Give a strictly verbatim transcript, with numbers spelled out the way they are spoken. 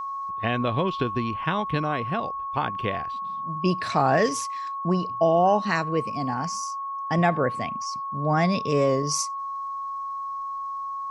and the host of the How Can I Help podcast. Because we all have within us a number of things. One is